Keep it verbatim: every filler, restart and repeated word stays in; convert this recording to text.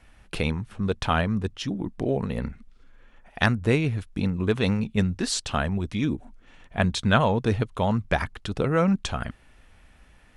came from the time that you were born in, and they have been living in this time with you, and now they have gone back to their own time.